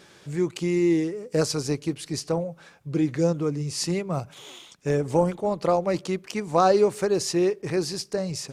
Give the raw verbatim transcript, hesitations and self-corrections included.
Viu que essas equipes que estão brigando ali em cima é, vão encontrar uma equipe que vai oferecer resistência.